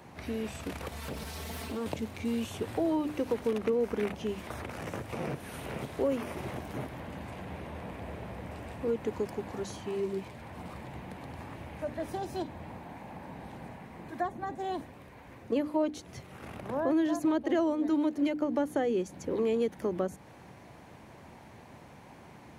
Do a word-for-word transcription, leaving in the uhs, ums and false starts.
Кисик. Вот и кисик. Ой, ты как он добренький. Ой. Ой, ты какой красивый. Фотосессия? Туда смотри. Не хочет. Вот он уже смотрел, он думает, у меня колбаса есть. У меня нет колбасы.